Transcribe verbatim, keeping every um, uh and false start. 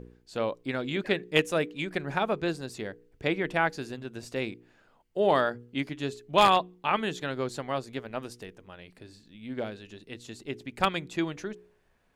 So, you know, you can, it's like you can have a business here, pay your taxes into the state, or you could just, well, I'm just going to go somewhere else and give another state the money because you guys are just, it's just, it's becoming too intrusive.